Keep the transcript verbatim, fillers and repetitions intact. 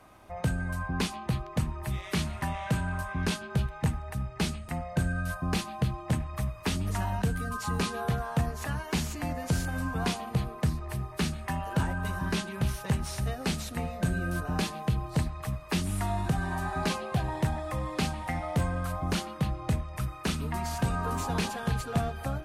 Sometimes love